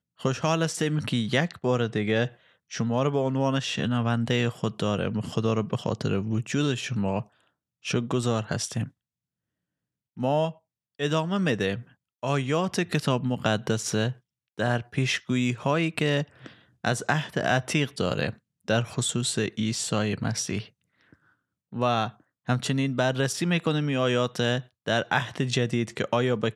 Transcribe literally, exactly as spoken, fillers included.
خوشحال هستیم که یک بار دیگه شما رو به عنوان شنونده خود داریم. خدا رو به خاطر وجود شما شکرگزار هستیم. ما ادامه میدیم آیات کتاب مقدسه در پیشگویی هایی که از عهد عتیق داره در خصوص عیسی مسیح و همچنین بررسی میکنیم این آیات در عهد جدید که آیا به